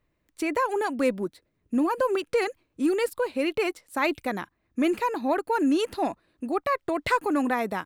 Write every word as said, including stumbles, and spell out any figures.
ᱪᱮᱫᱟᱜ ᱩᱱᱟᱹᱜ ᱵᱮᱵᱩᱡ ? ᱱᱚᱶᱟ ᱫᱚ ᱢᱤᱫᱴᱟᱝ ᱤᱭᱩᱱᱮᱥᱠᱳ ᱦᱮᱨᱤᱴᱮᱡ ᱥᱟᱭᱤᱴ ᱠᱟᱱᱟ ᱢᱮᱱᱠᱷᱟᱱ ᱦᱚᱲ ᱠᱚ ᱱᱤᱛ ᱦᱚᱸ ᱜᱚᱴᱟ ᱴᱚᱴᱷᱟ ᱠᱚ ᱱᱚᱝᱨᱟᱭᱮᱫᱟ ᱾